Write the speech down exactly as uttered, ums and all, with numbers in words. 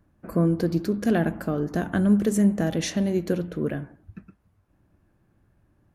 Conto di tutta la raccolta a non presentare scene di tortura.